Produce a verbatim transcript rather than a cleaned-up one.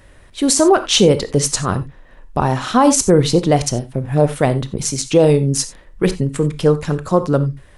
She was somewhat cheered at this time by a high-spirited letter from her friend Missus Jones, written from Killancodlem,